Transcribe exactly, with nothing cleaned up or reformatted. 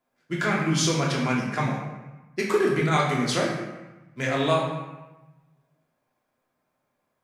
We can't lose so much money. Come on. It could have been arguments, right? May Allah